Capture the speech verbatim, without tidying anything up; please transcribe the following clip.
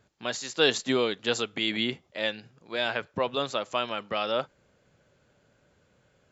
My sister is still just a baby, and when I have problems I find my brother.